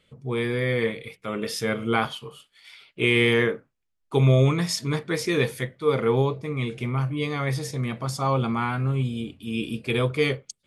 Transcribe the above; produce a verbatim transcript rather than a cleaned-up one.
puede establecer lazos. Eh, Como una, es- una especie de efecto de rebote en el que más bien a veces se me ha pasado la mano y, y- y creo que